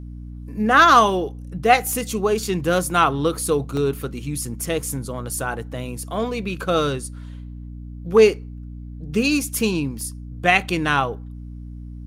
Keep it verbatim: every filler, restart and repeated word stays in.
Now, that situation does not look so good for the Houston Texans on the side of things, only because with these teams backing out